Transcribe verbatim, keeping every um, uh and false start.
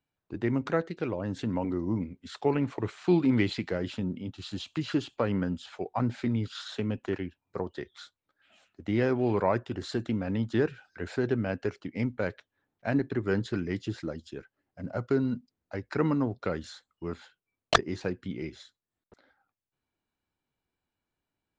The Democratic Alliance in Mangaung is calling for a full investigation into suspicious payments for unfinished cemetery projects. The D A will write to the city manager, refer the matter to M P A C and the provincial legislature, and open a criminal case with the S A P S.